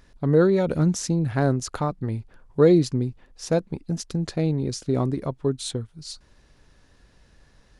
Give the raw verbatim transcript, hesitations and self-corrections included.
A myriad unseen hands caught me, raised me, set me instantaneously on the upward surface.